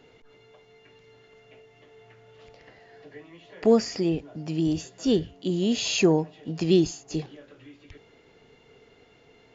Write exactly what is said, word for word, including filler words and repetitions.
После двести и еще двести.